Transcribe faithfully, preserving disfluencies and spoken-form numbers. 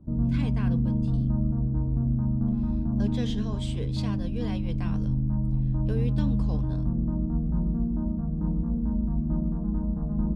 太大的问题。而这时候雪下得越来越大了，由于洞口呢